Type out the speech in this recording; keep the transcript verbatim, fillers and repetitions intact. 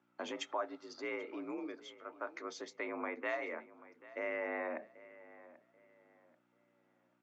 A gente pode dizer em números, para que vocês tenham uma ideia, é,